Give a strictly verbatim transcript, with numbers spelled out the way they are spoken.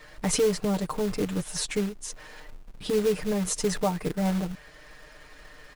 As he was not acquainted with the streets, he recommenced his walk at random.